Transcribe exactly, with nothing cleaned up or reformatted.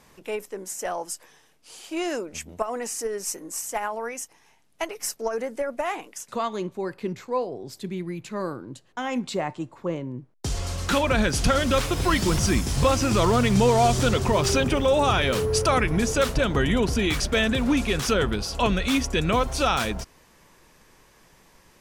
gave themselves huge mm-hmm. bonuses and salaries and exploded their banks, calling for controls to be returned. I'm Jackie Quinn. COTA has turned up the frequency. Buses are running more often across Central Ohio. Starting this September, you'll see expanded weekend service on the east and north sides.